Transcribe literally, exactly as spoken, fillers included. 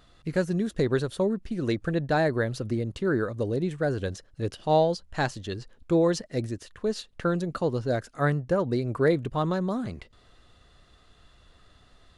because the newspapers have so repeatedly printed diagrams of the interior of the lady's residence that its halls, passages, doors, exits, twists, turns, and cul-de-sacs are indelibly engraved upon my mind.